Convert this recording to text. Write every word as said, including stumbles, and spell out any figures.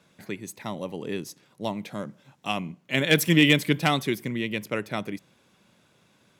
his talent level is long term. Um, and it's going to be against good talent too. It's going to be against better talent that he's